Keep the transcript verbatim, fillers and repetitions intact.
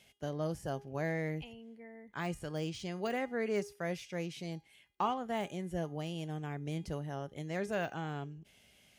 the low self-worth, anger, isolation, whatever it is, frustration, all of that ends up weighing on our mental health. And there's a, um,